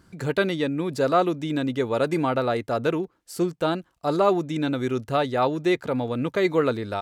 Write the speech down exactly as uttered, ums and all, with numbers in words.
ಘಟನೆಯನ್ನು ಜಲಾಲುದ್ದೀನನಿಗೆ ವರದಿ ಮಾಡಲಾಯಿತಾದರೂ ಸುಲ್ತಾನ್ ಅಲ್ಲಾವುದ್ದೀನನ ವಿರುದ್ಧ ಯಾವುದೇ ಕ್ರಮವನ್ನು ಕೈಗೊಳ್ಳಲಿಲ್ಲ.